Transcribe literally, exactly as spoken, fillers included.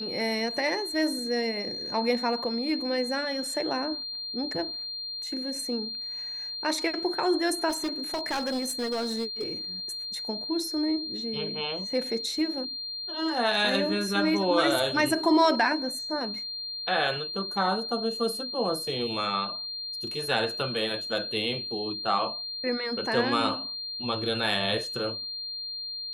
É, até às vezes é, alguém fala comigo, mas ah, eu sei lá, nunca tive assim. Acho que é por causa de eu estar sempre focada nesse negócio de, de concurso, né? De Uhum. ser efetiva. É, Aí às eu vezes sou é meio boa. mais, mais acomodada, sabe? É, no teu caso, talvez fosse bom, assim, uma. Se tu quiseres também, né? Tiver tempo e tal, pra ter Experimentar, né? uma, uma grana extra.